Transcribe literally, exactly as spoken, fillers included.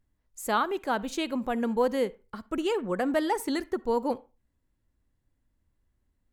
சாமிக்கு அபிஷேகம் பண்ணும்போது அப்படியே உடம்பெல்லாம் சிலிர்த்து போகும்.